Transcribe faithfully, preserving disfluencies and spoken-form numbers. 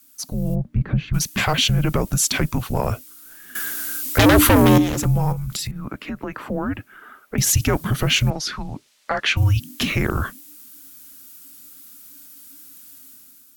school because she was passionate about this type of law. I know for me as a mom to a kid like Ford, I seek out professionals who actually care.